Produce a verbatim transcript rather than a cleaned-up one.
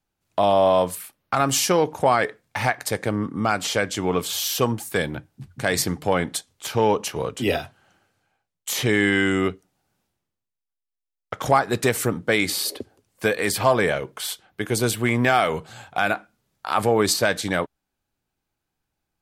of, and I'm sure quite hectic and mad schedule of something, case in point, Torchwood, yeah, to a quite the different beast that is Hollyoaks. Because as we know, and I've always said, you know,